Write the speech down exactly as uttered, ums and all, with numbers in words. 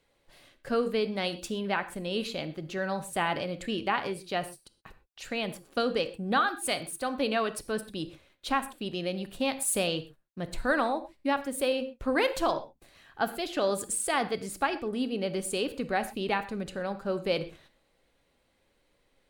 COVID nineteen vaccination, the Journal said in a tweet, that is just transphobic nonsense. Don't they know it's supposed to be chest feeding? And you can't say maternal, you have to say parental. Officials said that despite believing it is safe to breastfeed after maternal COVID